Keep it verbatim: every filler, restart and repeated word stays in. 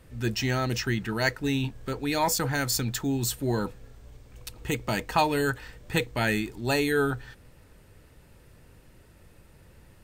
the geometry directly, but we also have some tools for pick by color, pick by layer,